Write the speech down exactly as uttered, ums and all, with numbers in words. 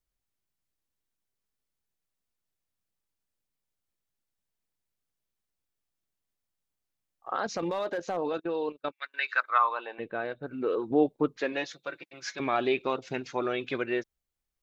हाँ, संभवत ऐसा होगा कि वो उनका मन नहीं कर रहा होगा लेने का, या फिर ल- वो खुद चेन्नई सुपर किंग्स के मालिक और फैन फॉलोइंग की वजह से